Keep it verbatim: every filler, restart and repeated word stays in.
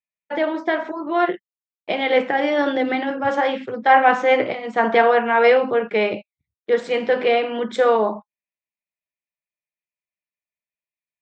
te gusta el fútbol, en el estadio donde menos vas a disfrutar va a ser en el Santiago Bernabéu, porque yo siento que hay mucho